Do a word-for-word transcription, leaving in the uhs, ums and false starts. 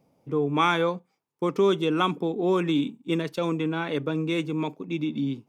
dow maayo. Potoje lampo oli ina cawndina e bangeji makko ɗiɗi ɗi.